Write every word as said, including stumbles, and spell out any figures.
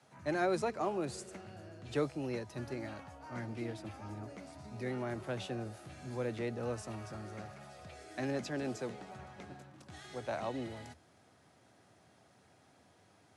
And I was like almost jokingly attempting at R and B or something, you know, doing my impression of what a Jay Dilla song sounds like. And then it turned into what that album was.